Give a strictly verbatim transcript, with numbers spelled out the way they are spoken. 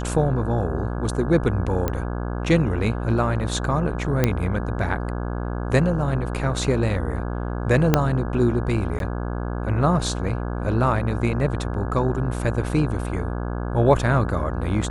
oldest form of all was the ribbon border, generally a line of scarlet geranium at the back, then a line of calceolaria, then a line of blue lobelia, and lastly a line of the inevitable golden feather feverfew, or what our gardener used